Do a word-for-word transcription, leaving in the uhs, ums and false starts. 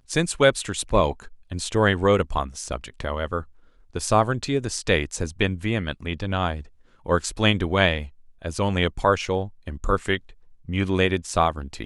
Since Webster spoke, and Story wrote upon the subject, however, the sovereignty of the states has been vehemently denied, or explained away, as only a partial, imperfect, mutilated sovereignty.